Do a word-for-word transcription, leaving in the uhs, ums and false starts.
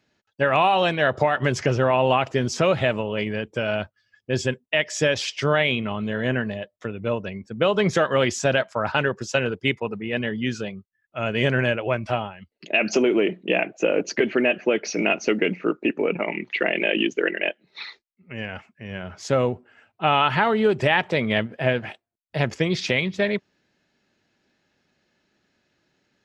they're all in their apartments because they're all locked in so heavily that uh, there's an excess strain on their internet for the buildings. The buildings aren't really set up for one hundred percent of the people to be in there using uh, the internet at one time. Absolutely. Yeah. So it's good for Netflix and not so good for people at home trying to use their internet. Yeah. Yeah. So uh, how are you adapting? Have, have, have things changed any?